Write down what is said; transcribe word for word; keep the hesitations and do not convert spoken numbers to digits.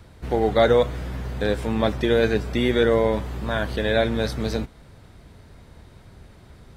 Un poco caro, eh, fue un mal tiro desde el tee, pero nada, en general me, me sentí